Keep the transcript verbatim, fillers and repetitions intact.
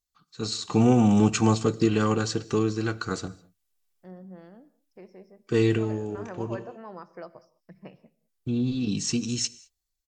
O sea, es como mucho más factible ahora hacer todo desde la casa. Ujú. Sí, sí, sí, sí. Nos, he- Pero nos hemos por... vuelto como más flojos. Y sí, y sí.